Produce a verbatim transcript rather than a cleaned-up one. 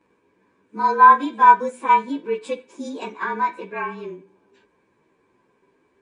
Maulavi Babu Sahib, Richard Key and Ahmad Ibrahim.